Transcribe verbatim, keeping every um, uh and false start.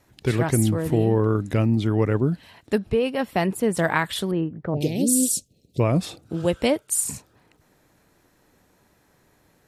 They're looking for guns or whatever. The big offenses are actually glass, glass, whippets,